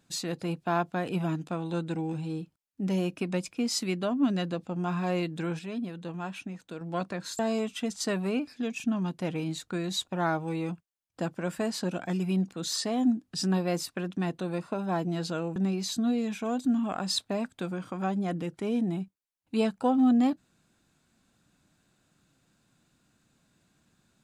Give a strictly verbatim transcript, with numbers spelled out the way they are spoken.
святий папа Іван Павло другий. Деякі батьки свідомо не допомагають дружині в домашніх турботах, стаючи це виключно материнською справою. Та професор Альвін Пуссен, знавець предмету виховання, зауважив, не існує жодного аспекту виховання дитини, в якому не